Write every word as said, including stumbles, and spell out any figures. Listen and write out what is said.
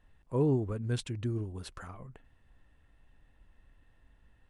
Oh, but Mister Doodle was proud.